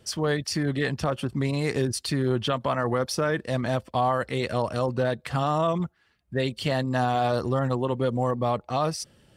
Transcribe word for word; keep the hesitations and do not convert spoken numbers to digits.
best way to get in touch with me is to jump on our website, m f r a l l dot com. They can uh, learn a little bit more about us.